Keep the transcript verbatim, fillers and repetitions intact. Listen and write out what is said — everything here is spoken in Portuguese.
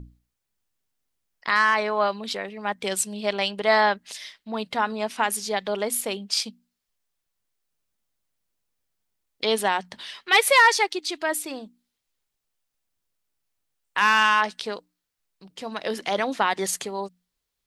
Ah, eu amo Jorge Mateus, me relembra muito a minha fase de adolescente. Exato. Mas você acha que, tipo assim, ah, que eu, que eu, eu- eram várias que eu